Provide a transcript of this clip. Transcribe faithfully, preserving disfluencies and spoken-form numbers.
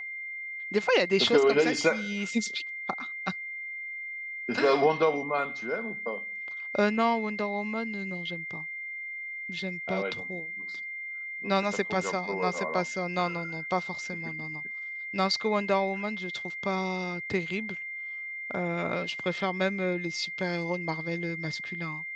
Des fois, il y a des Parce que choses comme là, ça ça, qui s'expliquent pas. ça, Wonder Woman, tu aimes ou pas? Euh, non, Wonder Woman, euh, non, j'aime pas. J'aime Ah pas ouais, donc trop. donc c'est donc Non, c'est non, pas c'est trop pas girl ça. Non, power c'est pas alors. ça. Non, non, non, pas forcément. Non, non. Non, parce que Wonder Woman, je trouve pas terrible. Euh, je préfère même euh, les super-héros de Marvel euh, masculins, hein.